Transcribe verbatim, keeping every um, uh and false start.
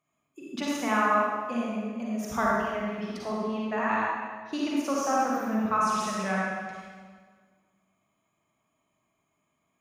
Just now in in this part of the interview, he told me that he can still suffer from imposter syndrome.